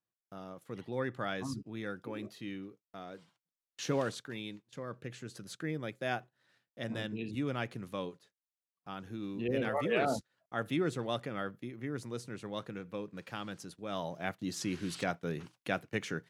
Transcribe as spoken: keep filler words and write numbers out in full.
uh, for the Glory Prize, we are going to uh, show our screen, show our pictures to the screen like that, and then you and I can vote on who. Yeah, and our oh, viewers, yeah. our viewers are welcome. Our viewers and listeners are welcome to vote in the comments as well after you see who's got the got the picture.